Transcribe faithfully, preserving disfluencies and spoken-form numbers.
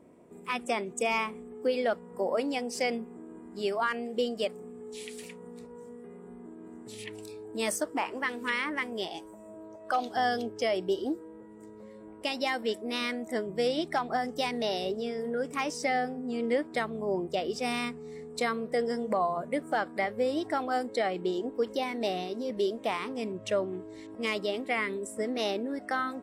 A Chành Cha, quy luật của nhân sinh, Diệu Anh biên dịch. Nhà xuất bản Văn hóa Văn nghệ. Công ơn trời biển. Ca dao Việt Nam thường ví công ơn cha mẹ như núi Thái Sơn, như nước trong nguồn chảy ra. Trong Tương Ưng Bộ, Đức Phật đã ví công ơn trời biển của cha mẹ như biển cả nghìn trùng. Ngài giảng rằng sữa mẹ nuôi con